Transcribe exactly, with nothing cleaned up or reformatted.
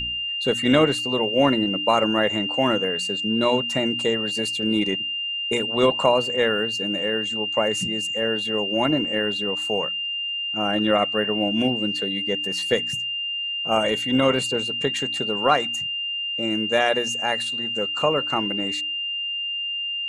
So if you notice the little warning in the bottom right-hand corner there, it says no ten K resistor needed. It will cause errors, and the errors you will probably see is error zero one and error zero four. Uh, and your operator won't move until you get this fixed. Uh, if you notice, there's a picture to the right, and that is actually the color combination